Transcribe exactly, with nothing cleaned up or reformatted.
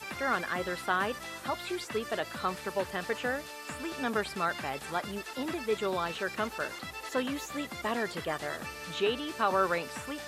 on either side helps you sleep at a comfortable temperature, Sleep Number smart beds let you individualize your comfort, so you sleep better together. J D Power ranks Sleep